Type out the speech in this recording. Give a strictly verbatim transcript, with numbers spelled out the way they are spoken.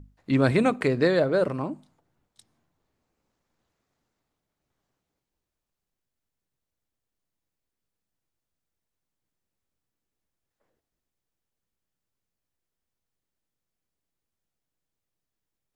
Imagino que debe haber, ¿no?